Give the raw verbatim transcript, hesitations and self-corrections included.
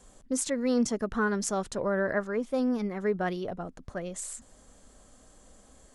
Mister Green took upon himself to order everything and everybody about the place.